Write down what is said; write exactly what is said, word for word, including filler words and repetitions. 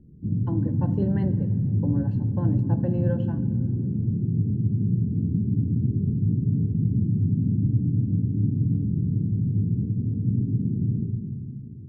aunque fácilmente, como la sazón está peligrosa,